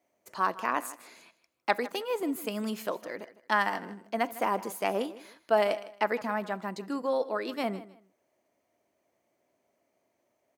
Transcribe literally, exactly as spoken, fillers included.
podcast, everything is insanely filtered. Um, and that's sad to say, but every time I jumped onto Google or even